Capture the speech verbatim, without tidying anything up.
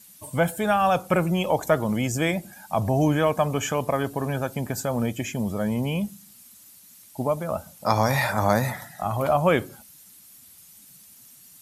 Ve finále první oktagon výzvy a bohužel tam došel pravděpodobně zatím ke svému nejtěžšímu zranění. Kuba Běle. Ahoj, ahoj. Ahoj, ahoj.